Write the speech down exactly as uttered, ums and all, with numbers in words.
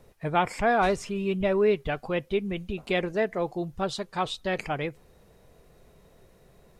Efallai aeth hi i newid ac wedyn mynd i gerdded o gwmpas y castell ar ei